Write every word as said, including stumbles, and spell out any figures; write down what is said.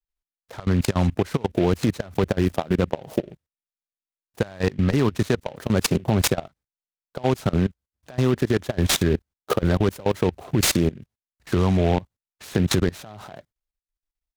他们将不受国际战俘待遇法律的保护。在没有这些保障的情况下，高层担忧这些战士可能会遭受酷刑、折磨，甚至被杀害。